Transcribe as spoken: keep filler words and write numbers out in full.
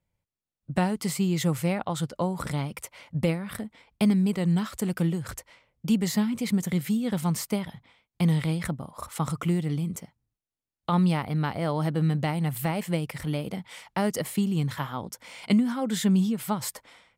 Buiten zie je zo ver als het oog reikt bergen en een middernachtelijke lucht die bezaaid is met rivieren van sterren en een regenboog van gekleurde linten. Amja en Maël hebben me bijna vijf weken geleden uit Aphelion gehaald en nu houden ze me hier vast,